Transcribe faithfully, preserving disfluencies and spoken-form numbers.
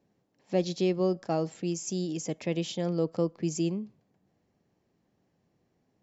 Vegetable Jalfrezi is a traditional local cuisine